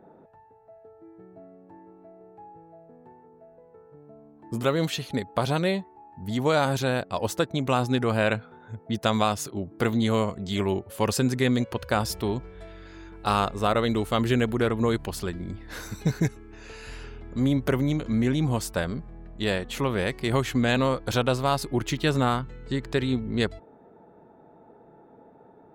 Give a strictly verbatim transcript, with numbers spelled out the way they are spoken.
Zdravím všechny pařany, vývojáře a ostatní blázny do her. Vítám vás u prvního dílu four Sense Gaming podcastu a zároveň doufám, že nebude rovnou i poslední. Mým prvním milým hostem je člověk, jehož jméno řada z vás určitě zná, ti, který je